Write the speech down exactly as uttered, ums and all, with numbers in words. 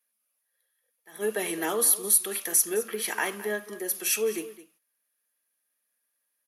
Darüber hinaus muss durch das mögliche Einwirken des Beschuldigten